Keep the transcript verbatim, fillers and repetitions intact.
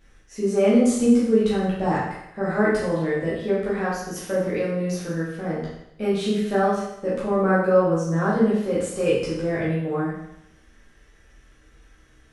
Suzanne instinctively turned back. Her heart told her that here perhaps was further ill news for her friend, and she felt that poor Margot was not in a fit state to bear any more.